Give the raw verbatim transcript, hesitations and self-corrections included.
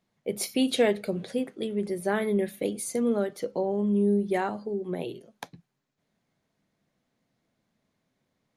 It featured a completely redesigned interface similar to all-new Yahoo Mail.